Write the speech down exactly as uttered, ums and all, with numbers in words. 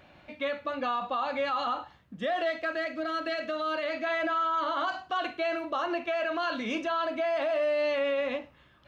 के पंगा पा गया जेड़े कदे गुरां दे द्वारे गए ना तड़के नूं बन के रमाली जान गए।